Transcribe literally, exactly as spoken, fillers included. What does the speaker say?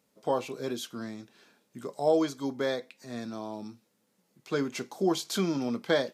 partial edit screen. You can always go back and um, play with your course tune on the patch